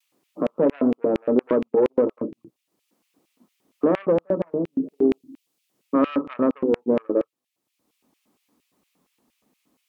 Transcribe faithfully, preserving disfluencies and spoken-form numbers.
अच्छा काम किया, धन्यवाद, बहुत बढ़िया। मैं बैठा था हाँ खाना तो हो गया मेरा।